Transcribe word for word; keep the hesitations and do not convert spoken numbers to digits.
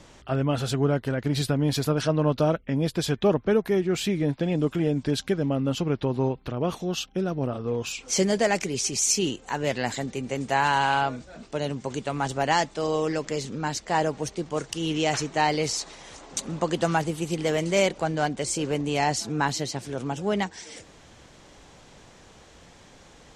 Además, asegura que la crisis también se está dejando notar en este sector, pero que ellos siguen teniendo clientes que demandan sobre todo trabajos elaborados. ¿Se nota la crisis? Sí. A ver, la gente intenta poner un poquito más barato, lo que es más caro, pues tipo orquídeas y tal, es un poquito más difícil de vender, cuando antes sí vendías más esa flor más buena.